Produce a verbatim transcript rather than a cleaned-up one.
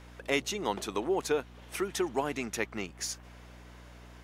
edging onto the water through to riding techniques.